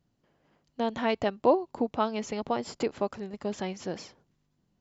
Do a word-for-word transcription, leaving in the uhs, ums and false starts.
Nan Hai Temple Kupang and Singapore Institute for Clinical Sciences